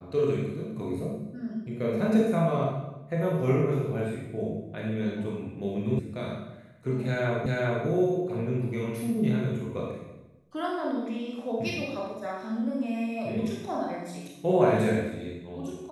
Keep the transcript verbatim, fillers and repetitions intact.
떨어져 있거든 거기서. 응. 그러니까 산책 삼아 해변 걸으면서도 갈 수 있고 아니면 어, 좀 뭐 운동이니까 그렇게 응. 하고 강릉 구경을 충분히 하면 좋을 것 같아. 그러면 우리 거기도 음. 가보자. 강릉에 음. 오죽헌 알지? 어, 알지, 알지. 어.